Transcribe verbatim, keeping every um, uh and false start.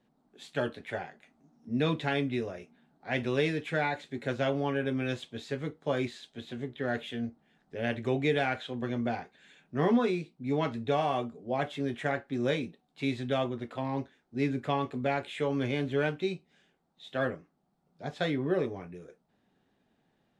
start the track. No time delay. I delay the tracks because I wanted them in a specific place, specific direction. Then I had to go get Axel, bring him back. Normally, you want the dog watching the track be laid. Tease the dog with the Kong, leave the Kong, come back, show him the hands are empty, start him. That's how you really want to do it.